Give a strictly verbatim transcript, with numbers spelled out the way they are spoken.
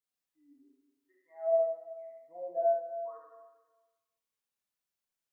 to sit down and join us for